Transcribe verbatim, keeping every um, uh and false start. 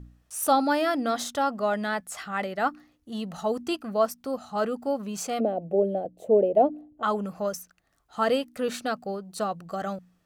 समय नष्ट गर्न छाडेर यी भौतिक वस्तुहरूको विषयमा बोल्न छोडेर आउनुहोस्, हरे कृष्णको जप गरौँ।